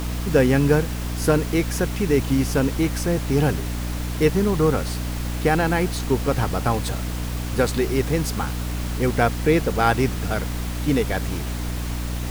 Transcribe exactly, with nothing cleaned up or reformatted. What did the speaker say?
The younger सन् एकसट्ठीदेखि सन् एक सय तेह्रले एथेनोडोरस क्यानानाइट्सको कथा बताउँछ, जसले एथेन्समा एउटा प्रेतबाधित घर किनेका थिए।